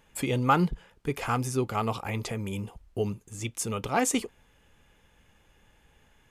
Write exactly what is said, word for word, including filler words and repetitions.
Für ihren Mann bekam sie sogar noch einen Termin um siebzehn Uhr dreißig.